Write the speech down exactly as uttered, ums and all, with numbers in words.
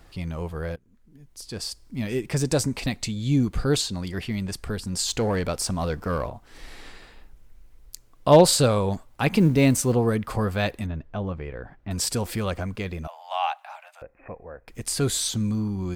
over it. It's just, you know, because it, it doesn't connect to you personally. You're hearing this person's story about some other girl. Also, I can dance Little Red Corvette in an elevator and still feel like I'm getting a lot out of the footwork. It's so smooth